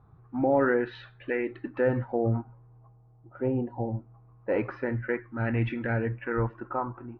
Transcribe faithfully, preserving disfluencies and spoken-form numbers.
Morris played Denholm Reynholm, the eccentric managing director of the company.